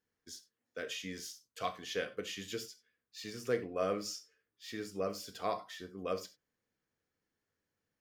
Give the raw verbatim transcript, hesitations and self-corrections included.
that she's talking shit, but she's just, she just like loves, she just loves to talk. She loves